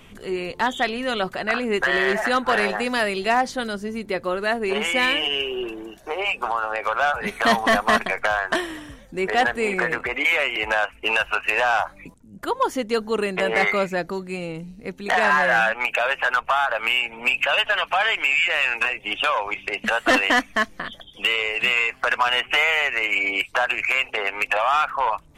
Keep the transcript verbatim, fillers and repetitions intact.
Eh, ha salido en los canales de televisión por el tema del gallo, no sé si te acordás de sí, esa. Sí, sí, como no me acordaba, dejamos una marca acá en, Dejaste... en la peluquería y en la, en la sociedad. ¿Cómo se te ocurren tantas eh, cosas, Cookie? Explícame. Nada, mi cabeza no para, mi mi cabeza no para y mi vida es un reality show, ¿viste? Trato de, de, de permanecer y estar vigente en mi trabajo.